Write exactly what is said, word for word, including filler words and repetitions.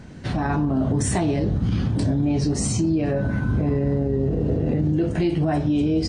femmes au Sahel, mais aussi euh, euh, le plaidoyer